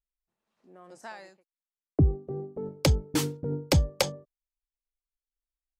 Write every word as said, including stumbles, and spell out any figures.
Non lo sai.